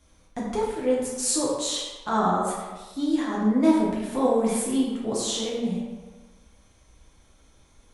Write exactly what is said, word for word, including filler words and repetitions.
A difference such as he had never before received was shown him.